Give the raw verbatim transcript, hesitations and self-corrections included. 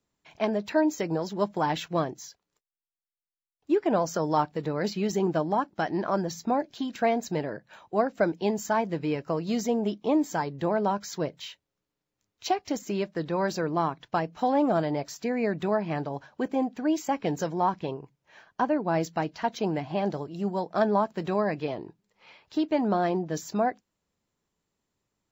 and the turn signals will flash once. You can also lock the doors using the lock button on the smart key transmitter or from inside the vehicle using the inside door lock switch. Check to see if the doors are locked by pulling on an exterior door handle within three seconds of locking. Otherwise, by touching the handle, you will unlock the door again. Keep in mind the smart